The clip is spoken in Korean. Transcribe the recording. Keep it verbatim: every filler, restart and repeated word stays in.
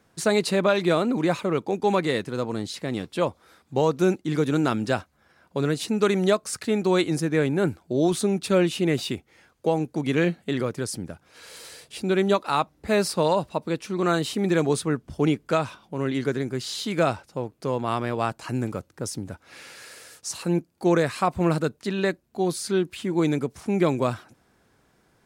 일상의 재발견, 우리 하루를 꼼꼼하게 들여다보는 시간이었죠. 뭐든 읽어주는 남자. 오늘은 신도림역 스크린도어에 인쇄되어 있는 오승철 시인의 시 꿩꾸기를 읽어드렸습니다. 신도림역 앞에서 바쁘게 출근하는 시민들의 모습을 보니까 오늘 읽어드린 그 시가 더욱더 마음에 와 닿는 것 같습니다. 산골에 하품을 하듯 찔레꽃을 피우고 있는 그 풍경과